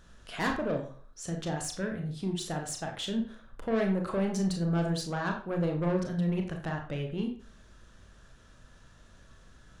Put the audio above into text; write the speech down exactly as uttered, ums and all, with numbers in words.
"Capital," said Jasper in huge satisfaction, pouring the coins into the mother's lap where they rolled underneath the fat baby.